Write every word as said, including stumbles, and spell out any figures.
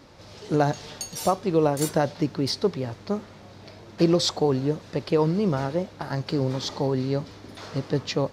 La particolarità di questo piatto è lo scoglio, perché ogni mare ha anche uno scoglio e perciò